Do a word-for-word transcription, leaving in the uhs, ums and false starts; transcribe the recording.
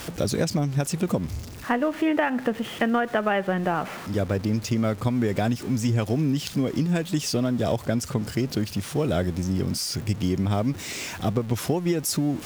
Also erstmal herzlich willkommen. Hallo, vielen Dank, dass ich erneut dabei sein darf. Ja, bei dem Thema kommen wir gar nicht um Sie herum, nicht nur inhaltlich, sondern ja auch ganz konkret durch die Vorlage, die Sie uns gegeben haben. Aber bevor wir zu